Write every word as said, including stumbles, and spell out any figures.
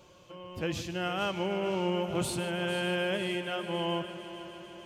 تشنم حسینم